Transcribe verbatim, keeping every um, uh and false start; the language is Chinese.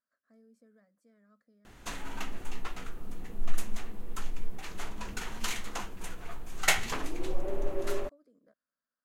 还有一些软件，然后可以让coding的。